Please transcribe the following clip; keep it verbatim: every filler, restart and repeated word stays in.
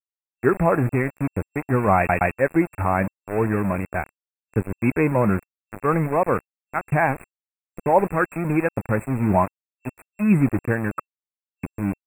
Your part is guaranteed to fit your ride every time or your money back. Because with eBay Motors, you're burning rubber, not cash. With all the parts you need at the prices you want, it's easy to turn your car into